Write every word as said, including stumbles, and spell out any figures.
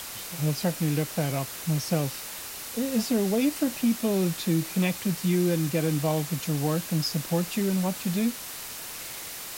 I'll certainly look that up myself. Is there a way for people to connect with you and get involved with your work and support you in what you do?